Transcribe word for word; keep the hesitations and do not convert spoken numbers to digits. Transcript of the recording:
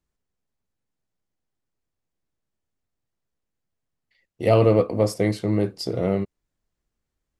Ja, oder wa- was denkst du mit, ähm,